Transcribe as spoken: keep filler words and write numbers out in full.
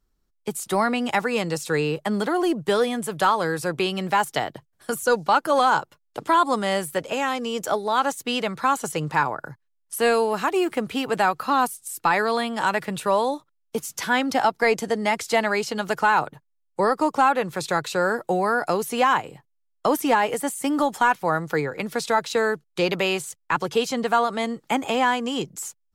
It's storming every industry, and literally billions of dollars are being invested. So buckle up. The problem is that A I needs a lot of speed and processing power. So how do you compete without costs spiraling out of control? It's time to upgrade to the next generation of the cloud. Oracle Cloud Infrastructure, or O C I. O C I is a single platform for your infrastructure, database, application development, and A I needs.